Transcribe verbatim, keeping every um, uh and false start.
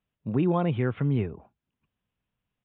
We want to hear from you.